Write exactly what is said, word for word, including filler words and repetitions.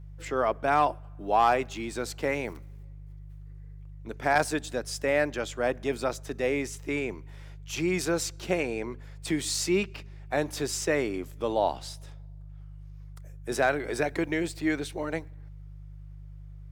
Scripture about why Jesus came. And the passage that Stan just read gives us today's theme. Jesus came to seek and to save the lost. Is that, is that good news to you this morning?